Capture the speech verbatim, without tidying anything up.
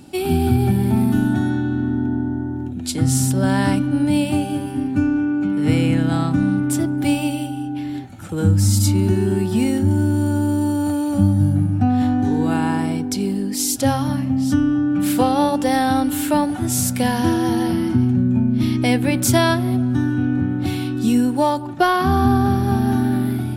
Just like me, they long to be close to you. Why do stars fall down from the sky every time you walk by?